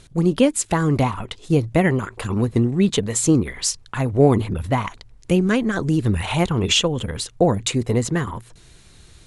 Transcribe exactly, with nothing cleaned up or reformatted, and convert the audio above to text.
When he gets found out, he had better not come within reach of the seniors. I warn him of that. They might not leave him a head on his shoulders or a tooth in his mouth.